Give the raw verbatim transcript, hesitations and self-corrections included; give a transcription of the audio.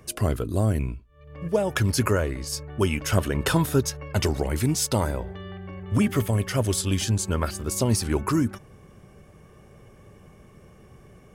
It's private line. Welcome to Grays, where you travel in comfort and arrive in style. We provide travel solutions no matter the size of your group